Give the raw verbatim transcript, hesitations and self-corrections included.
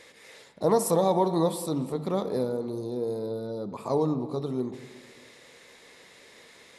انا الصراحه برضو نفس الفكره يعني، آه، بحاول بقدر الامكان